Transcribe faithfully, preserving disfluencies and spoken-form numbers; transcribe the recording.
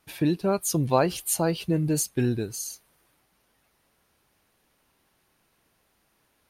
Filter zum Weichzeichnen des Bildes.